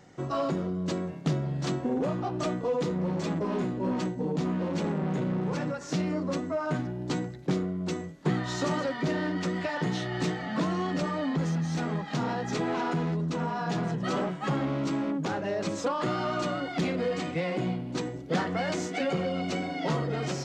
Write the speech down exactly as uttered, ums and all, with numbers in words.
When the silver bird soars again to catch good old Mister Summer hides and hides and hides for fun, but it's all in the game. Life is still on the